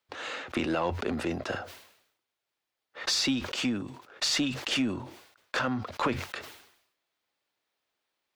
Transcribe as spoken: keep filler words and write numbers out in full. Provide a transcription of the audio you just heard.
wie Laub im Winter. C Q, C Q, come quick.